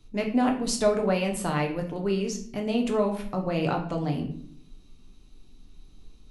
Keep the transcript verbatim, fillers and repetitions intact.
McNutt was stowed away inside with Louise, and they drove away up the lane.